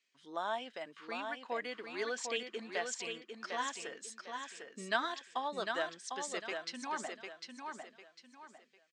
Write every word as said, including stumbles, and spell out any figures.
Live and pre-recorded real estate investing classes. Not all of them specific to Norman.